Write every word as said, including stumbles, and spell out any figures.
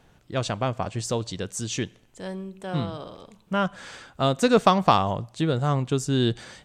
要想办法去收集的资讯。真的、嗯、那呃这个方法哦，基本上就是